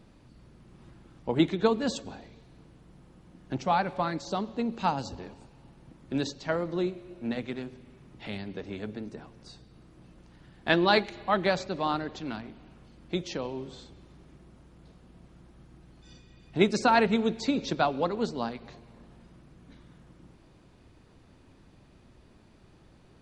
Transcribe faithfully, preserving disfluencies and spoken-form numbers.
Or he could go this way and try to find something positive in this terribly negative hand that he had been dealt. And like our guest of honor tonight, he chose. And he decided he would teach about what it was like